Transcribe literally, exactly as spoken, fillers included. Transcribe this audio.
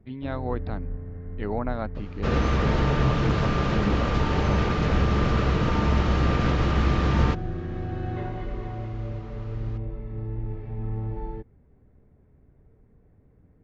Eginagoetan egonagatik ere